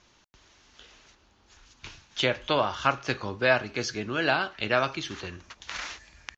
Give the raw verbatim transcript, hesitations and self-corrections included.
Txertoa jartzeko beharrik ez genuela erabaki zuten.